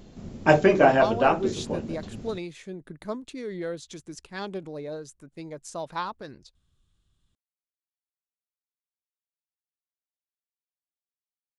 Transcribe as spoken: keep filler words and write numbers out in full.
I think I have How a doctor's I wish appointment. That the explanation could come to your ears just as candidly as the thing itself happens.